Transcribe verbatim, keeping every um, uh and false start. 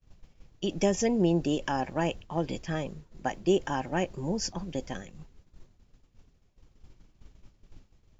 It doesn't mean they are right all the time, but they are right most of the time.